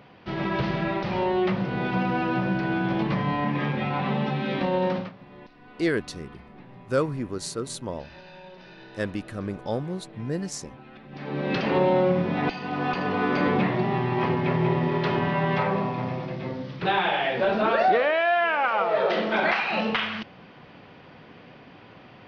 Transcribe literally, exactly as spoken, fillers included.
Irritated, though he was so small, and becoming almost menacing. Nice, that's awesome. Yeah!